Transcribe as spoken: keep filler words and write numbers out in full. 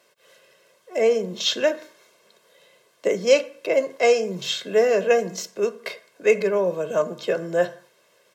Ensle. Det gikk en ensle reinsbukk ved Gråvarandtjønnet.